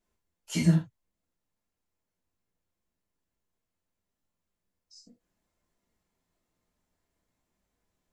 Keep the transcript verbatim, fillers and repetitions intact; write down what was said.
けど、